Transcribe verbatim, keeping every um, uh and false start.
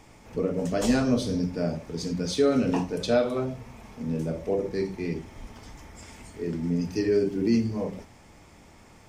por acompañarnos en esta presentación, en esta charla, en el aporte que el Ministerio de Turismo